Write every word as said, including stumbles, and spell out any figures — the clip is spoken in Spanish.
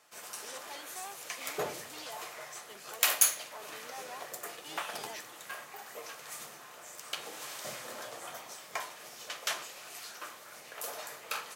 localizadas en una vía temporal ordenada y jerárquica.